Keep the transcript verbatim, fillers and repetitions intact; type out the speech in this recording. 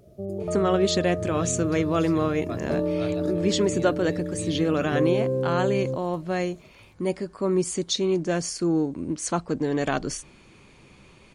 Sam malo više retro osoba i volim ovaj, uh, više mi se dopada kako se živjelo ranije, ali ovaj, nekako mi se čini da su svakodnevne radosti.